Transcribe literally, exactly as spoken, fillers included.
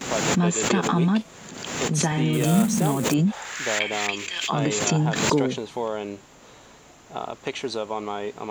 Master Ahmad, Zainuddin, Nordin, that um, I uh, have instructions for and uh, pictures of on my on my